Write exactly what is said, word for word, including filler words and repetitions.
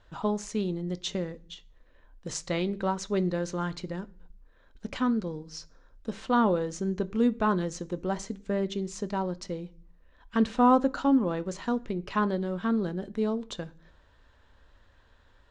the whole scene in the church, the stained glass windows lighted up, the candles, the flowers and the blue banners of the Blessed Virgin's sodality, and Father Conroy was helping Canon O'Hanlon at the altar.